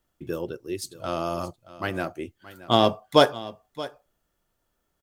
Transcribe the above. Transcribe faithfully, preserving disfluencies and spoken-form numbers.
build at least. Uh, might not be. Uh, but uh, but